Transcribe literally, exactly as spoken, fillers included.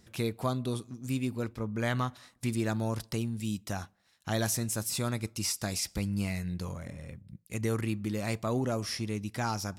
che quando vivi quel problema vivi la morte in vita, hai la sensazione che ti stai spegnendo e, ed è orribile, hai paura a uscire di casa